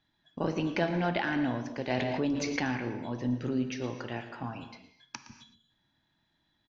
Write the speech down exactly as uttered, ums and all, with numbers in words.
Roedd hi'n gyfnod anodd gyda'r gwynt garw oedd yn brwydro gyda'r coed.